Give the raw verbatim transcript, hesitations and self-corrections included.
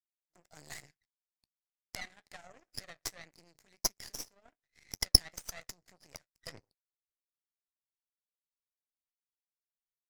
online. Bernhard Gau, Redakteur im Innenpolitikressort der Tageszeitung Kurier.